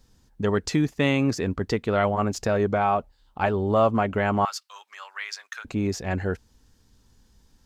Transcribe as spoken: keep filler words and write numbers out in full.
There were two things in particular I wanted to tell you about. I love my grandma's oatmeal raisin cookies and her